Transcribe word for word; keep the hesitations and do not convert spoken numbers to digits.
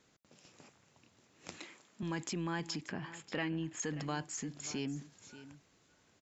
математика страница двадцать семь